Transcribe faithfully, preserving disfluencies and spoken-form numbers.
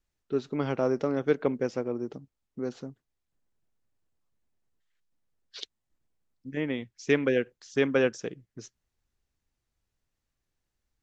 तो इसको मैं हटा देता हूँ या फिर कम पैसा कर देता हूँ वैसा। नहीं नहीं, सेम बजट, सेम बजट सही।